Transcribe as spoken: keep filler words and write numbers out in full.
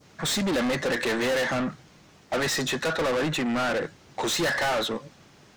Possibile ammettere che Vehrehan avesse gettato la valigia in mare, così a caso,